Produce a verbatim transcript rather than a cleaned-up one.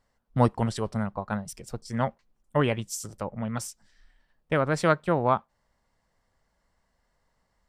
もう一個の仕事なのかわからないですけど、そっちのをやりつつだと思います。で、私は今日は、